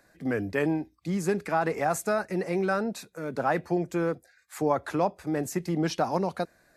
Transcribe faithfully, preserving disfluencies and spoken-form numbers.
Denn die sind gerade Erster in England, äh, drei Punkte vor Klopp. Man City mischt da auch noch ganz